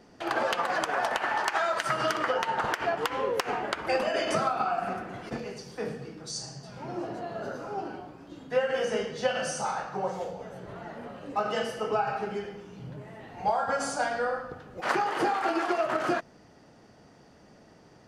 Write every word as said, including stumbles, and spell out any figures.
Absolutely. At any time, it's fifty percent. There is a genocide going on against the black community. Margaret Sanger, don't tell me you're going to protect